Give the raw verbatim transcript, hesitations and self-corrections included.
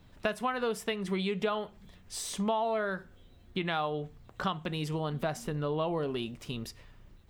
That's one of those things where you don't, smaller, you know, companies will invest in the lower league teams.